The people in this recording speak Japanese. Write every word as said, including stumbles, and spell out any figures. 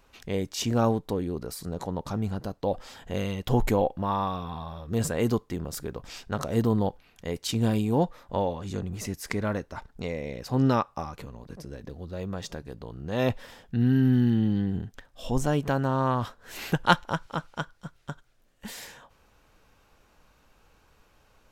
えー、違うというですね、この髪型と、えー、東京、まあ、皆さん江戸って言いますけど、なんか江戸の、えー、違いを非常に見せつけられた、えー、そんなあ今日のお手伝いでございましたけどね。うーん、ほざいたなぁ。